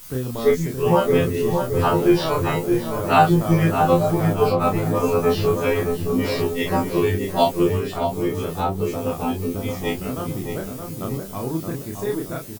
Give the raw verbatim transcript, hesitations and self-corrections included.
রাজনীতির আদর্শকে দোষণাধীন বাংলাদেশ সরকারের উনিশশো একাত্তরের অপ্রয়োজনীয় আত্মসমর্পণ